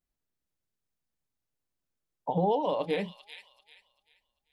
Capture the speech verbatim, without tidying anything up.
哦，OK，